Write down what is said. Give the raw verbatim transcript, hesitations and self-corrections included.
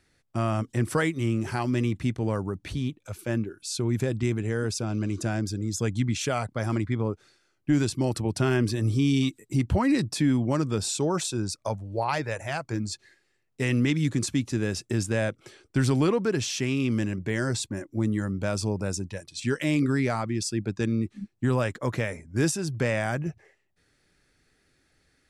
um, and frightening how many people are repeat offenders. So we've had David Harris on many times, and he's like, you'd be shocked by how many people do this multiple times. And he he pointed to one of the sources of why that happens, and maybe you can speak to this, is that there's a little bit of shame and embarrassment when you're embezzled as a dentist. You're angry, obviously, but then you're like, okay, this is bad.